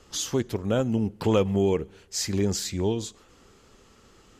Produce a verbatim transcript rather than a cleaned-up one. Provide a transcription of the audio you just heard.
se foi tornando um clamor silencioso